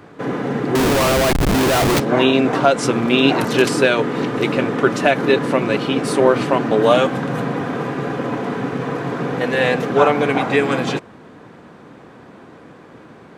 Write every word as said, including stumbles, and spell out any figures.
The reason why I like to do that with lean cuts of meat is just so it can protect it from the heat source from below. And then what I'm going to be doing is just